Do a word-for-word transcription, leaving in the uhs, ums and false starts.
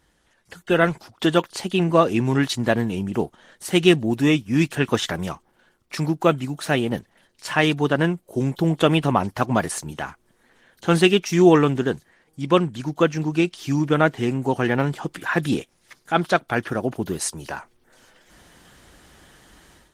특별한 국제적 책임과 의무를 진다는 의미로 세계 모두에 유익할 것이라며 중국과 미국 사이에는 차이보다는 공통점이 더 많다고 말했습니다. 전 세계 주요 언론들은 이번 미국과 중국의 기후변화 대응과 관련한 합의에 깜짝 발표라고 보도했습니다.